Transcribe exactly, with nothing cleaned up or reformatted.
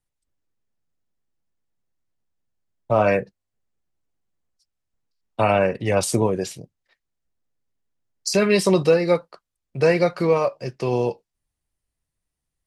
はい。はい。いや、すごいですね。ちなみにその大学、大学は、えっと、